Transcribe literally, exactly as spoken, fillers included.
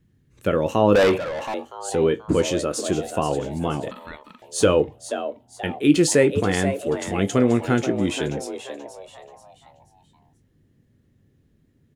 federal holiday, so it pushes us to the following Monday. So an H S A plan for twenty twenty-one contributions